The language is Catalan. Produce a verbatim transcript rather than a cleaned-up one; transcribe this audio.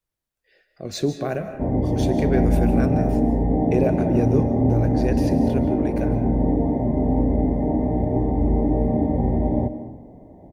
El seu pare, José Quevedo Fernández, era aviador de l'exèrcit republicà.